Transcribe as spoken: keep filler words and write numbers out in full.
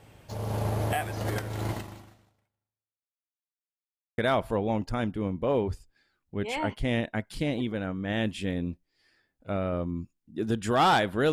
atmosphere. It out for a long time doing both, which yeah. I can't I can't even imagine um, the drive really.